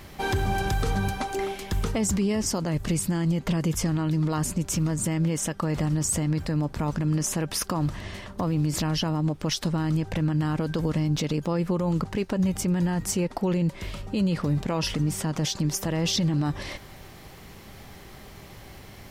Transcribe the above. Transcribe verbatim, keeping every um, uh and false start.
S B S odaje priznanje tradicionalnim vlasnicima zemlje sa koje danas emitujemo program na srpskom. Ovim izražavamo poštovanje prema narodu Vurenđer i Vojvurung, pripadnicima nacije Kulin i njihovim prošlim i sadašnjim starešinama,